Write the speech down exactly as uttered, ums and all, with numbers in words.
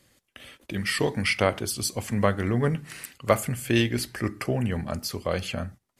Dem Schurkenstaat ist es offenbar gelungen, waffenfähiges Plutonium anzureichern.